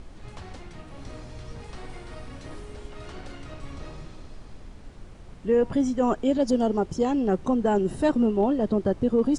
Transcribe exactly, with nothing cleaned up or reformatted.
Le président Iradjon Armapian condamne fermement l'attentat terroriste